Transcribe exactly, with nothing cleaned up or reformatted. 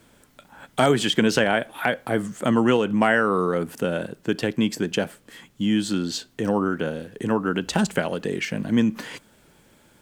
I was just going to say I, I I've, I'm a real admirer of the the techniques that Jeff uses in order to in order to test validation. I mean,